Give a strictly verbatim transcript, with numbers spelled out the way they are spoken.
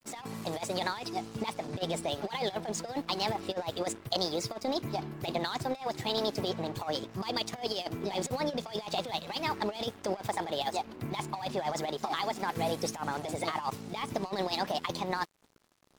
So, invest in your knowledge. Yeah. That's the biggest thing. What I learned from school, I never feel like it was any useful to me. Yeah. Like the knowledge from there was training me to be an employee. By my third year, yeah. like one year before you graduate, I feel like right now I'm ready to work for somebody else. Yeah. That's all I feel I was ready for. I was not ready to start my own business yeah. at all. That's the moment when, okay, I cannot